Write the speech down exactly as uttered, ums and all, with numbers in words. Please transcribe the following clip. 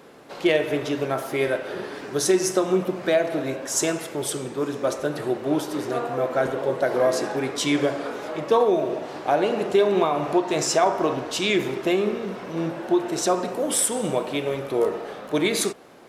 que é vendido na feira. Vocês estão muito perto de centros consumidores bastante robustos, né, como é o caso de Ponta Grossa e Curitiba. Então, além de ter uma, um potencial produtivo, tem um potencial de consumo aqui no entorno. Por isso,